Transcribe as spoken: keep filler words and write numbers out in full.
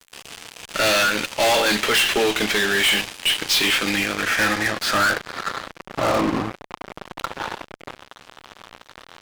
uh, an all-in push-pull configuration, which you can see from the other fan on the outside. Um,